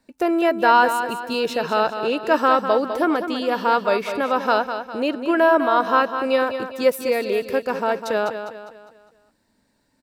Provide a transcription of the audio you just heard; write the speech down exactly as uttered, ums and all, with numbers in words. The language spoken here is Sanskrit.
चैतन्य दास् इत्येषः एकः बौद्धमतीयः वैष्णवः निर्गुण माहात्म्य इत्यस्य लेखकः च।